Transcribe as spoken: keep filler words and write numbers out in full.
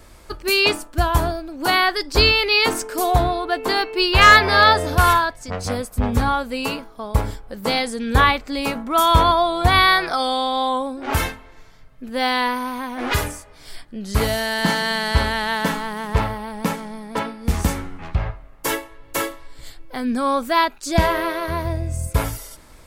Peace bond where the gin is cold, but the piano's hot. It's just another hall where there's a nightly brawl, and all that's jazz, and all that jazz.